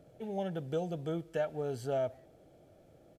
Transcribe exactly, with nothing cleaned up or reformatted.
wanted to build a boot that was uh,